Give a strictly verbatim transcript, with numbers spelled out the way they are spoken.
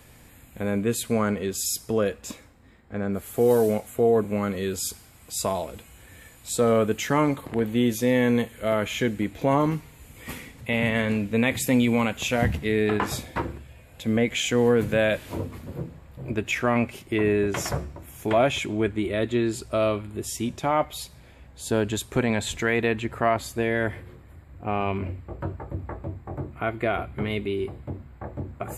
and then this one is split, and then the forward forward one is solid. So the trunk with these in uh, should be plumb, and the next thing you want to check is to make sure that the trunk is flush with the edges of the seat tops. So just putting a straight edge across there. Um, I've got maybe a